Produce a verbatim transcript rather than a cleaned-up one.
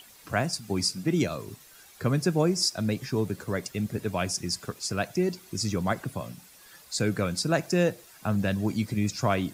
press voice and video. Come into voice and make sure the correct input device is selected. This is your microphone. So go and select it, and then what you can do is try